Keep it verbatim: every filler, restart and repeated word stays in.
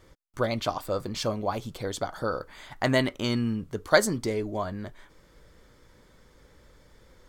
branch off of and showing why he cares about her. And then in the present day one,